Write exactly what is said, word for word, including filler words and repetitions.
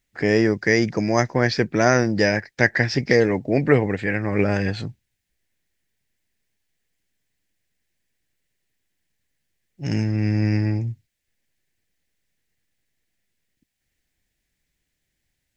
Ok, ok, ¿y cómo vas con ese plan? ¿Ya está casi que lo cumples o prefieres no hablar de eso? Mm,